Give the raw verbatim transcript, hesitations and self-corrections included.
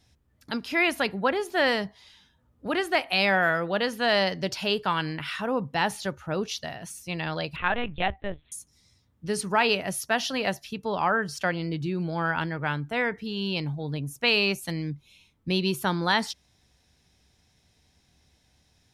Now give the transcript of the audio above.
I'm curious, like, what is the, what is the air? What is the, the take on how to best approach this? You know, like how to get this, this right, especially as people are starting to do more underground therapy and holding space and maybe some less